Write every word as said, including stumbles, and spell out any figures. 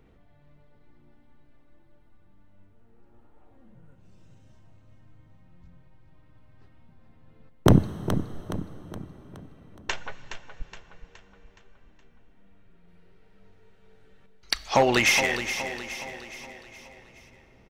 Holy shit. Holy shit.